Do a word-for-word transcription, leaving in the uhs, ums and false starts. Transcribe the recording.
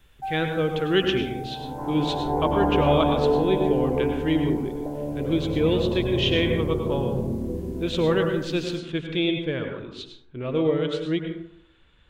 Acanthopterygians, whose upper jaw is fully formed and free-moving, and whose gills take the shape of a cone. This order consists of fifteen families. In other words, three